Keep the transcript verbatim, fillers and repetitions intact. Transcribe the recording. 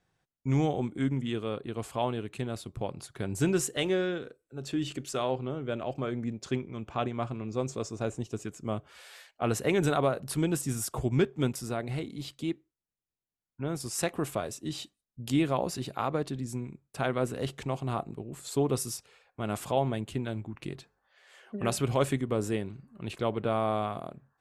nur um irgendwie ihre, ihre Frauen, ihre Kinder supporten zu können. Sind es Engel? Natürlich gibt es ja auch, ne, werden auch mal irgendwie trinken und Party machen und sonst was. Das heißt nicht, dass jetzt immer alles Engel sind, aber zumindest dieses Commitment zu sagen, hey, ich gebe, ne, so Sacrifice, ich gehe raus, ich arbeite diesen teilweise echt knochenharten Beruf, so dass es meiner Frau und meinen Kindern gut geht. Ja. Und das wird häufig übersehen. Und ich glaube, da,